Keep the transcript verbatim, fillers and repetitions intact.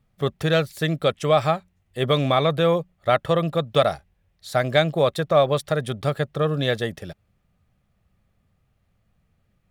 ପୃଥ୍ୱୀରାଜ ସିଂ କଚୱାହା ଏବଂ ମାଲଦେଓ ରାଠୋରଙ୍କ ଦ୍ୱାରା ସାଙ୍ଗାଙ୍କୁ ଅଚେତ ଅବସ୍ଥାରେ ଯୁଦ୍ଧକ୍ଷେତ୍ରରୁ ନିଆଯାଇଥିଲା ।